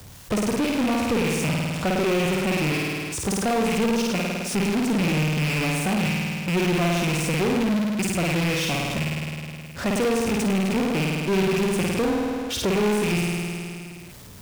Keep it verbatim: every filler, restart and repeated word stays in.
Портрет Матейса, который я заходил, спускалась девушка с удивительными волосами, выбивавшимися волнами из-под белой шапки. Хотелось протянуть руку и убедиться в том, что волосы